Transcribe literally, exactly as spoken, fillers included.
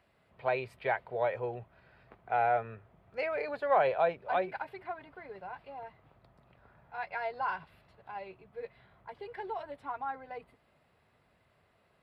plays Jack Whitehall. Um, it, it was alright. I I, I, think, I think I would agree with that. Yeah, I I laughed. I but I think a lot of the time I related.